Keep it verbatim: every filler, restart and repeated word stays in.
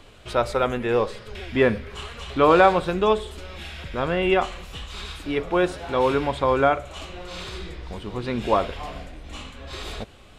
O sea, solamente dos. Bien, lo doblamos en dos, la media, y después la volvemos a doblar como si fuesen cuatro.